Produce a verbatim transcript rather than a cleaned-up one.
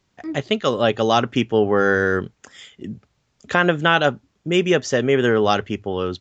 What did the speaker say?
I think like a lot of people were kind of not a maybe upset. Maybe there were a lot of people it was